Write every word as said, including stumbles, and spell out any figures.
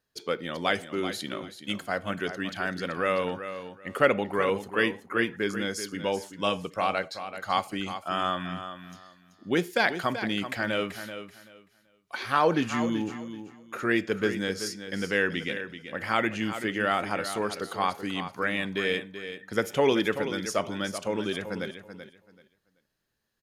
but, you know, LifeBoost, you know, Inc five hundred three times in a row, incredible growth, great, great business. We both love the product, coffee. Um, with that company, kind of, how did you create the business in the very beginning? Like, how did you figure out how to source the coffee, brand it? Because that's totally different than supplements, totally different than